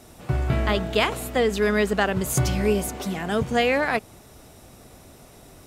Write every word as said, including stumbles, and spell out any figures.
I guess those rumors about a mysterious piano player are...